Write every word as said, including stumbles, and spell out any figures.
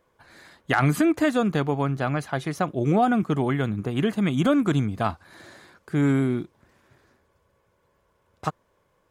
양승태 전 대법원장을 사실상 옹호하는 글을 올렸는데 이를테면 이런 글입니다. 그